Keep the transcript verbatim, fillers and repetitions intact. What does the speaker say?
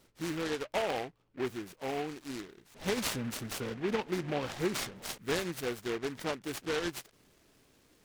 He heard it all with his own ears. Haitians, he said. We don't need more Haitians. Then, says Durbin, Trump disparaged